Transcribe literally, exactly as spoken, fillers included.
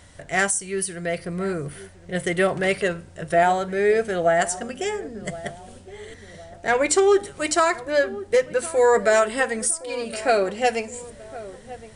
ask the user to make a move. And if they don't make a, a valid move, it'll ask them again. Now we told we talked a bit before about having skinny code, having